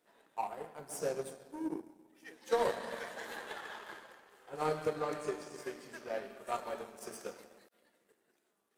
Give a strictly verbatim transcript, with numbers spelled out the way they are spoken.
I am Sarah's ooh, John. And I'm delighted to speak to you today about my little sister.